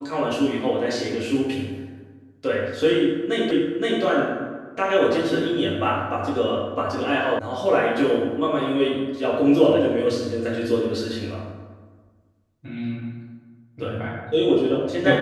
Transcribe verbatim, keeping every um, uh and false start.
看完书以后，我再写一个书评。对，所以那对那段大概我坚持了一年吧，把这个把这个爱好，然后后来就慢慢因为要工作了，就没有时间再去做这个事情了。嗯，对，所以我觉得现在